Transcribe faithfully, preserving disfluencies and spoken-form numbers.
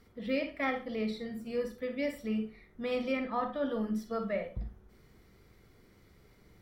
Rate calculations used previously mainly on auto loans were bad.